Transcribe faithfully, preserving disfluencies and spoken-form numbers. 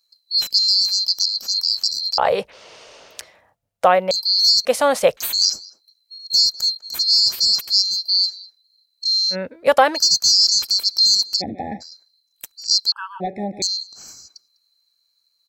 Tai, tai niin, se on seksi. Jotain, mikä